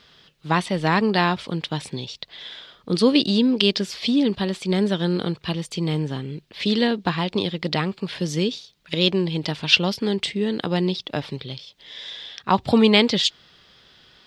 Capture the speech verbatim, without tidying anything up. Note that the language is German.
was er sagen darf und was nicht. Und so wie ihm geht es vielen Palästinenserinnen und Palästinensern. Viele behalten ihre Gedanken für sich, reden hinter verschlossenen Türen, aber nicht öffentlich. Auch Prominente